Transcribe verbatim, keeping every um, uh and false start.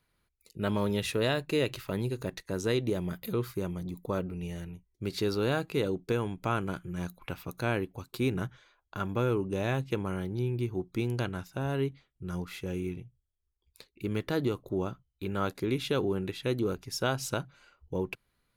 na maonyesho yake yakifanyika katika zaidi ya maelfu ya majukwaa duniani. Michezo yake ya upeo mpana na ya kutafakari kwa kina, ambayo lugha yake mara nyingi hupinga nathari na ushairi. Imetajwa kuwa inawakilisha uendeshaji wa kisasa wa